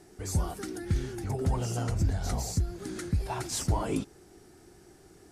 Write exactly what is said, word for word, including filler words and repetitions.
Everyone, you're all alone now. That's why.